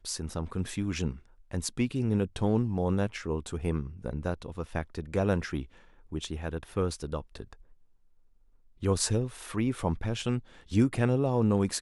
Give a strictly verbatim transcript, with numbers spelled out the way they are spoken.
lapse in some confusion, and speaking in a tone more natural to him than that of affected gallantry which he had at first adopted. "Yourself free from passion, you can allow no excuse